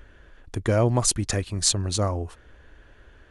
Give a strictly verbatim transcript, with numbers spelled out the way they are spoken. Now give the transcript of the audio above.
The girl must be taking some resolve.